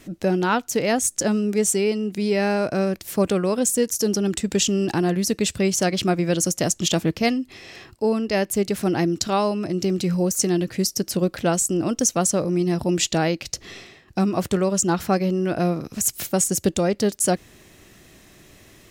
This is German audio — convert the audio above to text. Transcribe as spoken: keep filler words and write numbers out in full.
Bernard zuerst. Ähm, wir sehen, wie er äh, vor Dolores sitzt in so einem typischen Analysegespräch, sage ich mal, wie wir das aus der ersten Staffel kennen. Und er erzählt ihr von einem Traum, in dem die Hosts ihn an der Küste zurücklassen und das Wasser um ihn herum steigt. Ähm, auf Dolores Nachfrage hin, äh, was, was das bedeutet, sagt